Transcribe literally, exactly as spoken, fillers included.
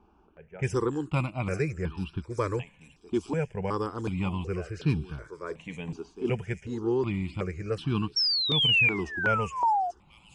que se remontan a la Ley de Ajuste Cubano, que fue aprobada a mediados de los sesenta. El objetivo de esa legislación fue ofrecer a los cubanos